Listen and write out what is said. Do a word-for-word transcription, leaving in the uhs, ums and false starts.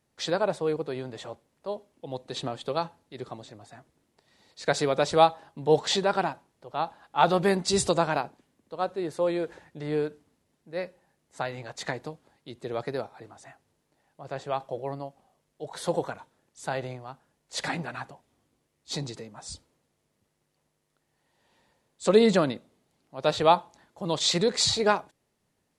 櫛だからそういうことを言うんでしょうと思ってしまう人がいるかもしれません。しかし私は牧師だからとかアドベンチストだからとかっていうそういう理由で再臨が近いと言っているわけではありません。私は心の奥底から再臨は近いんだなと信じています。それ以上に私はこの印が